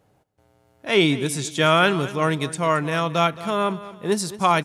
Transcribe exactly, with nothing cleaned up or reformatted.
Hey, this is John with learning guitar now dot com, and this is podcast